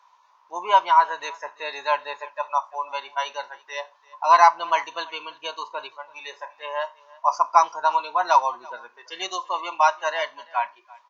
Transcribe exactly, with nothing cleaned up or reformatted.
वो भी आप यहाँ से देख सकते हैं, रिजल्ट देख सकते हैं, अपना फ़ोन वेरीफाई कर सकते हैं। अगर आपने मल्टीपल पेमेंट किया तो उसका रिफंड भी ले सकते हैं और सब काम खत्म होने के बाद लॉग आउट भी कर सकते हैं। चलिए दोस्तों, अभी हम बात कर रहे हैं एडमिट कार्ड की।